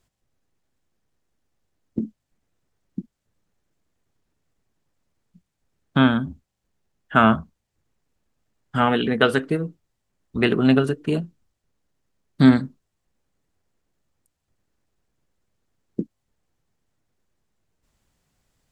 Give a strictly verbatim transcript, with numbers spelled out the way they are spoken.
हम्म। हाँ। हाँ बिल्कुल निकल सकती है। बिल्कुल निकल सकती है। हम्म।